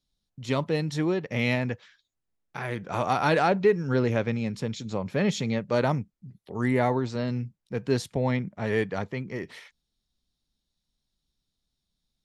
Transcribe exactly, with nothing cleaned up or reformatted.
jump into it. And I, I, I didn't really have any intentions on finishing it, but I'm three hours in at this point. I, I think it,